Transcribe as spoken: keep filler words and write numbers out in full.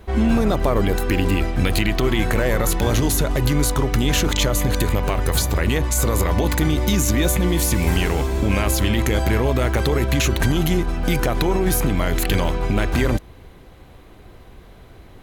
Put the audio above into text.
Мы на пару лет впереди. На территории края расположился один из крупнейших частных технопарков в стране с разработками, известными всему миру. У нас великая природа, о которой пишут книги и которую снимают в кино. На Пермь